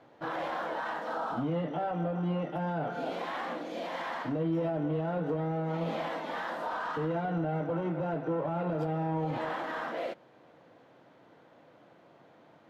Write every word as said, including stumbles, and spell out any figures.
မြင်အပ်မမြင်အပ်နေရများစွာတရားနာပရိသတ်တို့အား၎င်း